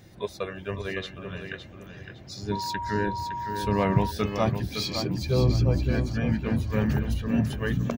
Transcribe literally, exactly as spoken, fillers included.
Dostlarım videomuza geçmeden önce sizleri Secret Survivor Olsun'u takip etmeyi, videomuzu beğenmeyi unutmayın.